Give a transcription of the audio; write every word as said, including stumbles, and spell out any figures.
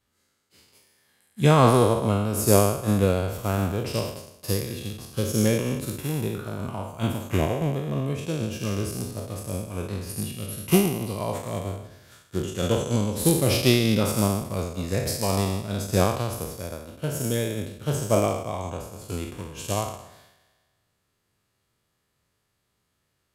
Ja, also man ist ja in der freien Wirtschaft täglich mit Pressemeldungen zu tun, denen kann man auch einfach glauben, wenn man möchte. Mit Journalismus hat das dann allerdings nicht mehr zu tun. Unsere Aufgabe würde ich dann doch immer noch so verstehen, dass man quasi die Selbstwahrnehmung eines Theaters, das wäre dann die Pressemeldung, die Presseverlautbarung, das, was René Polisch sagt,